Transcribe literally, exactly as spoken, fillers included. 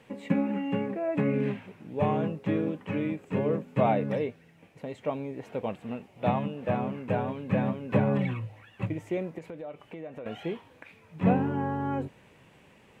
One, two, three, four, five है यसमा strong music यस्तो गर्छु म down down down down down फेरि सेम त्यसपछि अर्को के जान्छ भनेपछि